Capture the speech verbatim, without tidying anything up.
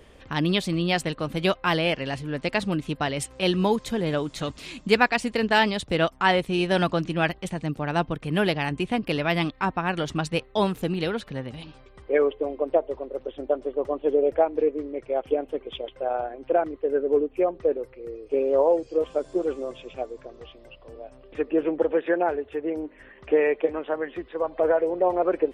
a niños y niñas del concello a leer en las bibliotecas municipales, El Moucho Leroucho. Lleva casi treinta años, pero ha decidido no continuar esta temporada porque no le garantizan que le vayan a pagar los más de once mil euros que le deben. Eu estou en contacto con representantes do Concello de Cambre, dime que a fianza que xa está en trámite de devolución, pero que, que outros facturas non se sabe cando se nos cobrar. Se ti es un profesional e che din que, que non saben se che van pagar ou non, a ver que